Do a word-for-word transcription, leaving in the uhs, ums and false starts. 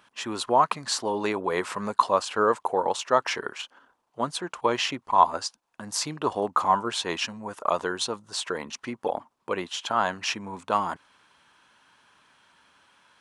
She was walking slowly away from the cluster of coral structures. Once or twice she paused and seemed to hold conversation with others of the strange people, but each time she moved on.